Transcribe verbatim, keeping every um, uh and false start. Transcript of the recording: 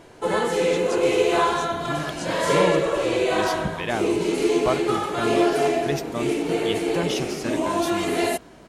Desesperado, parte buscando a Preston y estalla cerca de su madre.